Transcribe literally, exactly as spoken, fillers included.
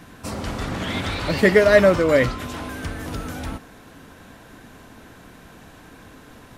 Okay, good, I know the way.